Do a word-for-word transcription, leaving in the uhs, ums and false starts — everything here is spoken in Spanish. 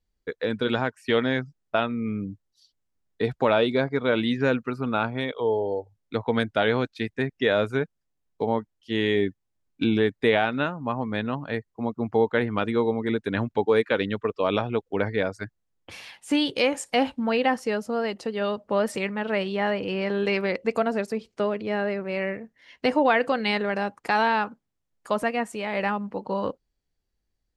entre las acciones tan esporádicas que realiza el personaje o los comentarios o chistes que hace, como que le te gana más o menos, es como que un poco carismático, como que le tenés un poco de cariño por todas las locuras que hace. Sí, es, es muy gracioso. De hecho, yo puedo decir, me reía de él, de ver- de conocer su historia, de ver, de jugar con él, ¿verdad? Cada cosa que hacía era un poco